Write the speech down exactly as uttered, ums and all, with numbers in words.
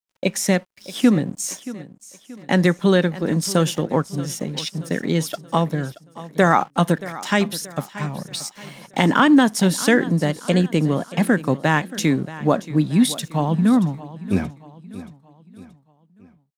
except humans and their political and social organizations. There is other, there are other types of powers. And I'm not so certain that anything will ever go back to what we used to call normal. No.